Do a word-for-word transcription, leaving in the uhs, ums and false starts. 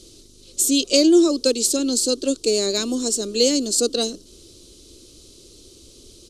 Sí, él nos autorizó a nosotros que hagamos asamblea y nosotras